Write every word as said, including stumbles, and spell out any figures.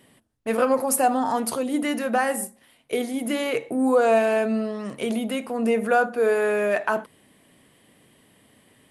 Mais vraiment constamment, entre l'idée de base et l'idée où, euh, et l'idée qu'on développe euh,